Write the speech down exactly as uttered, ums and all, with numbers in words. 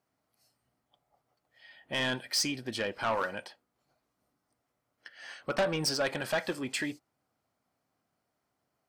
and exceed the J power in it. What that means is I can effectively treat